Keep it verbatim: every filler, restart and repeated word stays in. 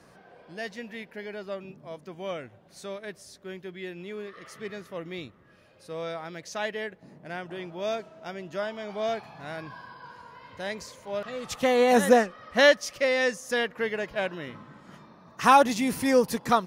legendary cricketers of, of the world. So it's going to be a new experience for me. So I'm excited and I'm doing work. I'm enjoying my work and thanks for H K S Z. H K S Z Cricket Academy. How did you feel to come